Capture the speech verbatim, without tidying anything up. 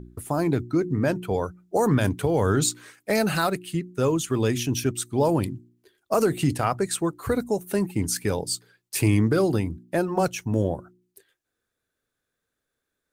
find a good mentor or mentors, and how to keep those relationships glowing. Other key topics were critical thinking skills, team building, and much more.